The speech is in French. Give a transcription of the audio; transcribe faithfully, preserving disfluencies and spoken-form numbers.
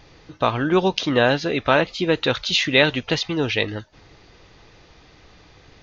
par l'urokinase et par l'activateur tissulaire du plasminogène.